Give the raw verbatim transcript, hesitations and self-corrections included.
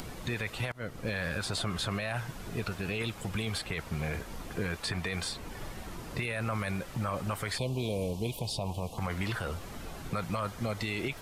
det der kan øh, altså som, som er et reelt problemskabende øh, tendens, det er, når man når, når for eksempel øh, velfærdssamfundet kommer i vildhed. Når, når, når det ikke